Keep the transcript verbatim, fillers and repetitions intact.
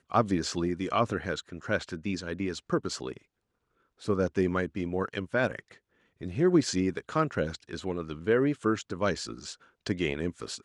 Obviously, the author has contrasted these ideas purposely, so that they might be more emphatic, and here we see that contrast is one of the very first devices to gain emphasis.